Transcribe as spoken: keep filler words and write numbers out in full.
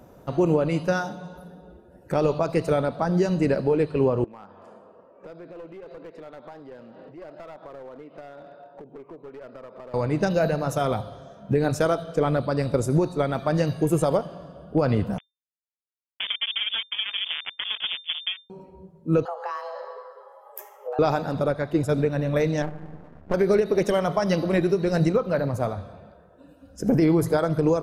Pun wanita kalau pakai celana panjang tidak boleh keluar rumah. Tapi kalau dia pakai celana panjang di antara para wanita, kumpul-kumpul di antara para wanita enggak ada masalah. Dengan syarat celana panjang tersebut celana panjang khusus apa? Wanita. Letakkan lahan antara kaki yang satu dengan yang lainnya. Tapi kalau dia pakai celana panjang kemudian ditutup dengan jilbab enggak ada masalah. Seperti ibu sekarang keluar